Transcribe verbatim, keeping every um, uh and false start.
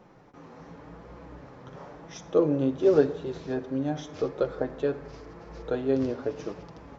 что мне делать если от меня что то хотят то я не хочу